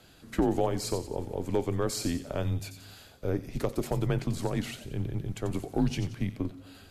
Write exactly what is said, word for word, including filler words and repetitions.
pure voice of, of, of love and mercy, and uh, he got the fundamentals right in, in, in terms of urging people